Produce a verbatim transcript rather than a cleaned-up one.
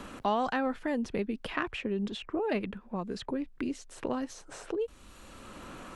All our friends may be captured and destroyed while this great beast lies asleep.